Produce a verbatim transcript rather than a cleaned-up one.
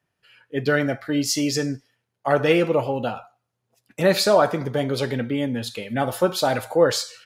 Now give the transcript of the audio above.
during the preseason. Are they able to hold up? And if so, I think the Bengals are going to be in this game. Now, the flip side, of course,